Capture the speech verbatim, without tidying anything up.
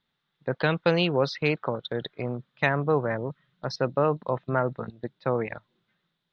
The company was headquartered in Camberwell, a suburb of Melbourne, Victoria.